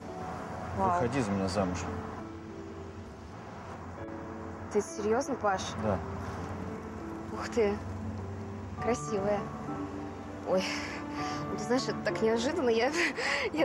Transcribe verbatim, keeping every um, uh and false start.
Вау. Выходи за меня замуж. Ты серьезно, Паш? Да. Ух ты, красивая. Ой, ты знаешь, это так неожиданно. Я, я